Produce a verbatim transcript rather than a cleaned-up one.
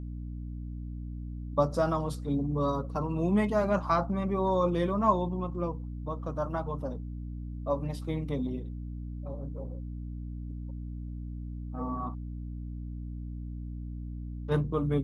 बचाना मुश्किल। थर्मो मुंह में क्या, अगर हाथ में भी वो ले लो ना, वो भी मतलब बहुत खतरनाक होता है अपनी स्किन के लिए। हाँ बिल्कुल बिल्कुल।